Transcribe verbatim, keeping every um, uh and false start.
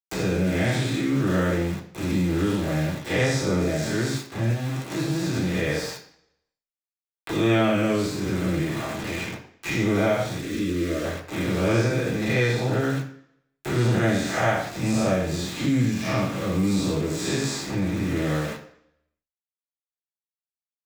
to the answers you were writing to the universe when asked those answers and dismisses the ask. Leon knows that there's going to be a competition. She goes after the E V R because Elizabeth and the told her there was a man trapped inside this huge chunk of moonflow that sits in the E V R.